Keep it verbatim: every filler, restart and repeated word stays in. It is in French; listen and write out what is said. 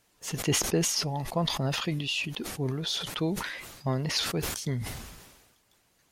Cette espèce se rencontre en Afrique du Sud, au Lesotho et en Eswatini.